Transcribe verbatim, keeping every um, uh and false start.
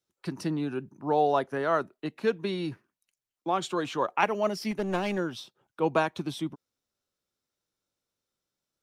continue to roll like they are, it could be, long story short, I don't want to see the Niners go back to the Super Bowl.